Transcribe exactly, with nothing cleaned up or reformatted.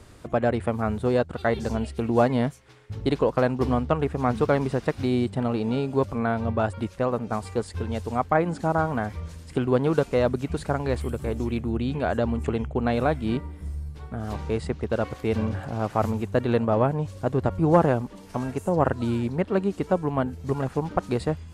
pada revamp Hanzo ya terkait dengan skill duanya. Jadi kalau kalian belum nonton revamp Hanzo, kalian bisa cek di channel ini, gue pernah ngebahas detail tentang skill-skillnya itu ngapain sekarang. Nah skill duanya udah kayak begitu sekarang guys, udah kayak duri-duri, nggak ada munculin kunai lagi. Nah oke okay, sip, kita dapetin uh, farming kita di lane bawah nih. Aduh tapi war ya, teman kita war di mid lagi, kita belum belum level empat guys ya.